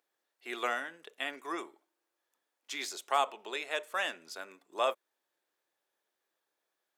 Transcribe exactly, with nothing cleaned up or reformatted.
He learned and grew. Jesus probably had friends and loved